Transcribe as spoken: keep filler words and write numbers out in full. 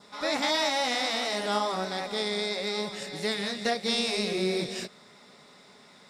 है रौनक जिंदगी।